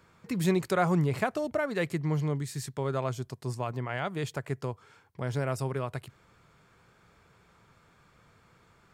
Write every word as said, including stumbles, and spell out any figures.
Typ ženy, ktorá ho nechá to opraviť, aj keď možno by si si povedala, že toto zvládnem aj ja. Vieš, takéto, moja žena raz hovorila taký